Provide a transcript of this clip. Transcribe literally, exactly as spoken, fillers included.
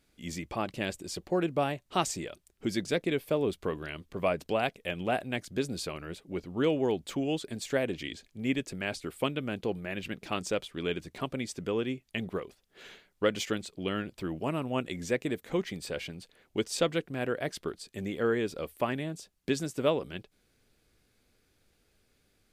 Easy Podcast is supported by Hacia, whose Executive Fellows Program provides Black and Latinx business owners with real-world tools and strategies needed to master fundamental management concepts related to company stability and growth. Registrants learn through one-on-one executive coaching sessions with subject matter experts in the areas of finance, business development,